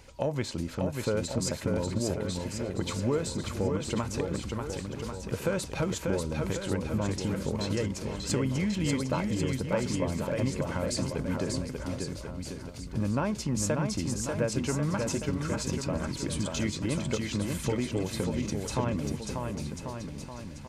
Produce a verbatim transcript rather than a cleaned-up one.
obviously from Obviously the First and Second World Wars, which worsened performance dramatically. The first post-war Olympics were in nineteen forty-eight, so we usually use that year as the baseline for any comparisons that we do. In the nineteen seventies, there's a dramatic increase in times, which was due to the introduction of fully automated timing.